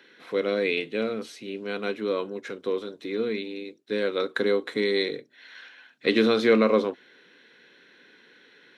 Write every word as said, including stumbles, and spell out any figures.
Fuera de ella, sí me han ayudado mucho en todo sentido y de verdad creo que ellos han sido la razón